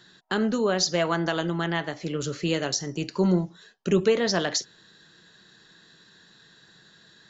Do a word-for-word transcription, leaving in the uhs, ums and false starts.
Ambdues beuen de l'anomenada filosofia del sentit comú, properes a l'experiència.